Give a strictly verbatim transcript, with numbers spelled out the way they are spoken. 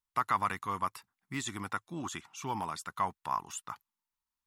takavarikoivat viisikymmentäkuusi suomalaista kauppa-alusta.